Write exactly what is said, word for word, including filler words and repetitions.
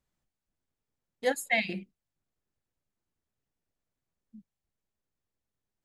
Eu sei.